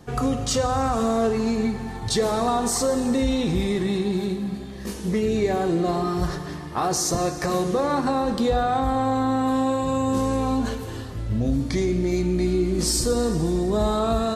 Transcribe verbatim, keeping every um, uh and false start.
Ku cari jalan sendiri, biarlah asal kau bahagia. Mungkin ini semua